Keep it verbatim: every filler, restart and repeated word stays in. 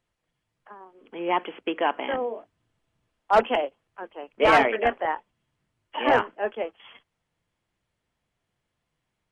Um, you have to speak up, Anne. So, okay, okay. Yeah, I forget that. Yeah. Okay.